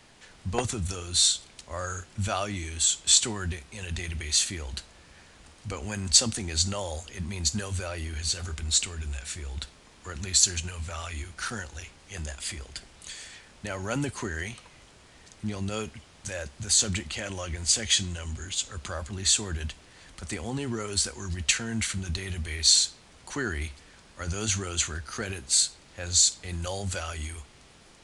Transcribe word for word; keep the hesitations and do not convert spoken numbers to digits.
Both of those are values stored in a database field. But when something is null, it means no value has ever been stored in that field, or at least there's no value currently in that field. Now run the query, and you'll note that the subject catalog and section numbers are properly sorted, but the only rows that were returned from the database query are those rows where credits has a null value